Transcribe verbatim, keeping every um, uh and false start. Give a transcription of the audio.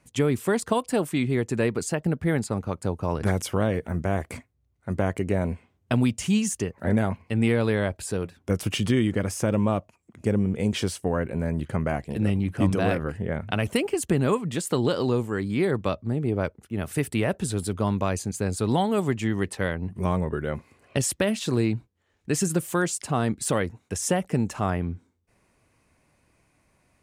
Joey, first cocktail for you here today, but second appearance on Cocktail College. That's right. I'm back. I'm back again. And we teased it. I know. In the earlier episode. That's what you do. You got to set them up, get them anxious for it, and then you come back. And, and then you come you back. deliver, yeah. And I think it's been over just a little over a year, but maybe about, you know, fifty episodes have gone by since then. So long overdue return. Long overdue. Especially, this is the first time, sorry, the second time